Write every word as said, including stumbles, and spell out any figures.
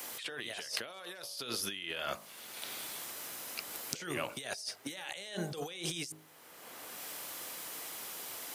Dexterity yes. check. Oh, yes, says the... Uh, True, yes. Yeah, and the way he's...